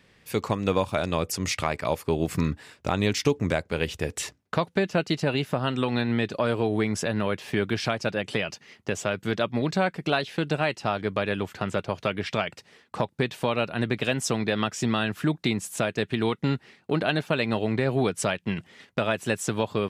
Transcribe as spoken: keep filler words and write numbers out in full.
für kommende Woche erneut zum Streik aufgerufen. Daniel Stuckenberg berichtet. Cockpit hat die Tarifverhandlungen mit Eurowings erneut für gescheitert erklärt. Deshalb wird ab Montag gleich für drei Tage bei der Lufthansa-Tochter gestreikt. Cockpit fordert eine Begrenzung der maximalen Flugdienstzeit der Piloten und eine Verlängerung der Ruhezeiten. Bereits letzte Woche